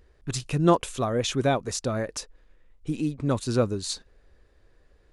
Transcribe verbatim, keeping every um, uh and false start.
But he cannot flourish without this diet. He eat not as others.